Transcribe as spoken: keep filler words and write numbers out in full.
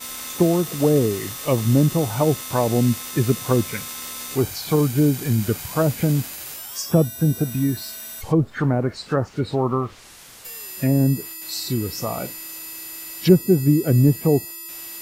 fourth wave of mental health problems is approaching, with surges in depression, substance abuse, post-traumatic stress disorder, and suicide. Just as the initial